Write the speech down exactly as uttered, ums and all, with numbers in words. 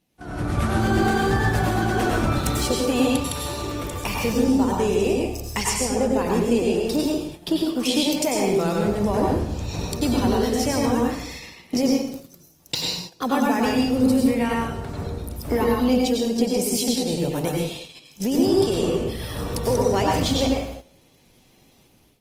সত্যি এতদিন বাদে আজকে আমাদের বাড়িতে কি কি খুশির একটা এনভায়রনমেন্ট বল, কি ভালো লাগছে আমার যে আমার বাড়ির গুরুজনেরা রাহুলের জন্য যে ডিসিশনটা নিল, মানে উইনিকে ও ওয়াইফ হিসেবে